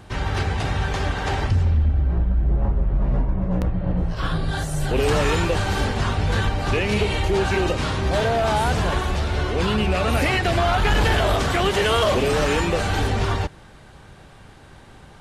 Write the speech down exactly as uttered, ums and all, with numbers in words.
これは縁だ。煉獄京次郎だ。これは赤鬼にならない。精度も上がるだろう京次郎。これは縁だ。